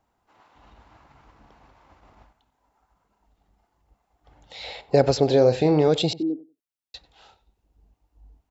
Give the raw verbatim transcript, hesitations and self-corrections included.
Я посмотрела фильм, мне очень сильно понравилось.